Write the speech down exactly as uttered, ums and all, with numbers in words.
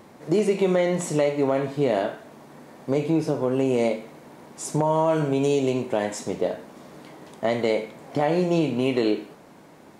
These equipments like the one here make use of only a small mini link transmitter and a tiny needle